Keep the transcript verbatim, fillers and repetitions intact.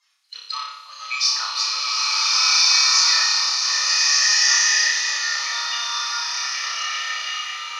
Doctor honoris causa.